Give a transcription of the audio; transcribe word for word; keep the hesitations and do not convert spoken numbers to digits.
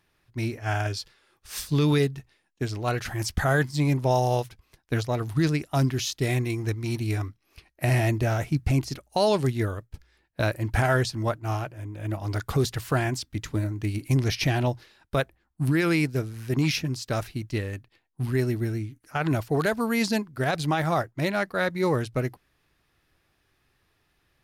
me as fluid. There's a lot of transparency involved. There's a lot of really understanding the medium. And uh, he painted all over Europe, uh, in Paris and whatnot, and, and on the coast of France between the English Channel. But really the Venetian stuff he did really, really, I don't know, for whatever reason, grabs my heart. May not grab yours, but it